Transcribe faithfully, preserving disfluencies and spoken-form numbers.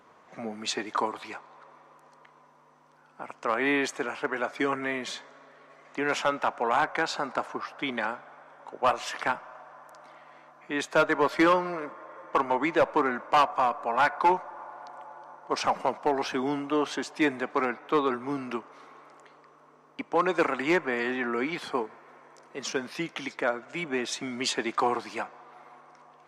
como misericordia. A través de las revelaciones de una santa polaca, Santa Faustina Kowalska, esta devoción promovida por el Papa polaco, por San Juan Pablo segundo, se extiende por el, todo el mundo y pone de relieve, él lo hizo en su encíclica Vive sin Misericordia,